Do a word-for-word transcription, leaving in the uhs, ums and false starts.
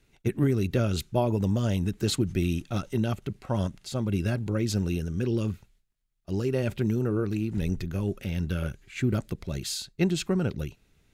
It really does boggle the mind that this would be uh, enough to prompt somebody that brazenly in the middle of a late afternoon or early evening to go and uh, shoot up the place indiscriminately.